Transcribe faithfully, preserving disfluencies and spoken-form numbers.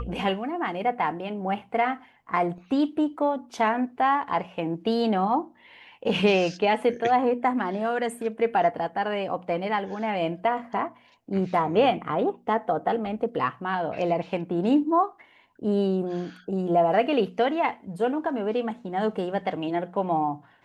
de alguna manera también muestra al típico chanta argentino eh, que hace todas estas maniobras siempre para tratar de obtener alguna ventaja. Y también ahí está totalmente plasmado el argentinismo y, y la verdad que la historia, yo nunca me hubiera imaginado que iba a terminar como,